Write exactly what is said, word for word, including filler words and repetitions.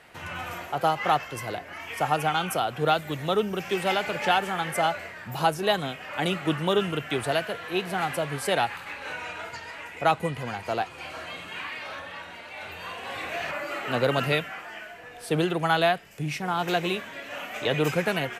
आता प्राप्त झालाय। सहा जणांचा धुरात गुदमरून मृत्यू झाला तर चार जणांचा भाजल्यानं आणि गुदमरून मृत्यू झाला तर एक जणाचा भिसेरा राखून ठेवण्यात आलाय। नगरमध्ये सिव्हिल रुग्णालयात भीषण आग लागली। या दुर्घटनेत